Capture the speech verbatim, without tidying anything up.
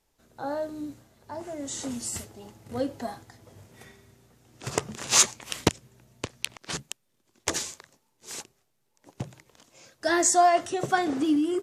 Um, I'm gonna show you something. Right back. Guys, sorry I can't find the